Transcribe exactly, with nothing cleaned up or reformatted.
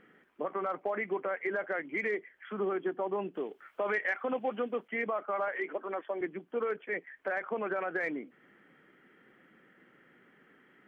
ঘটনার পরই গোটা এলাকা ঘিরে শুরু হয়েছে তদন্ত। তবে এখনো পর্যন্ত কে বা কারা এই ঘটনার সঙ্গে যুক্ত রয়েছে তা এখনো জানা যায়নি।